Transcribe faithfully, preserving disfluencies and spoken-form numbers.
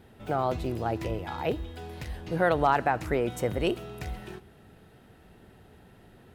Technology like A I. We heard a lot about creativity.